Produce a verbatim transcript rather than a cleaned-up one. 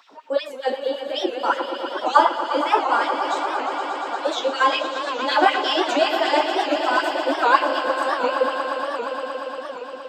police कर्मी प्रीतपाल और विजयपाल उस शिवालिक नगर के ज्वेल कलर के पास कार में